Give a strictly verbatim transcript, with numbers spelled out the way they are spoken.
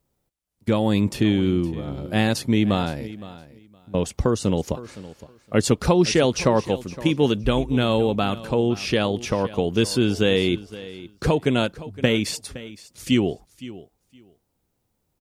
going to uh, ask me my most personal thought. All right, so coal shell charcoal. For the people that don't know about coal shell charcoal, this is a coconut-based fuel.